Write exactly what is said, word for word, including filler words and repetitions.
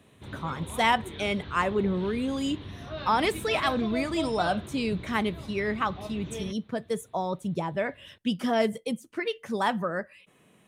concept, and I would really honestly, I would really love to kind of hear how Q T put this all together because it's pretty clever.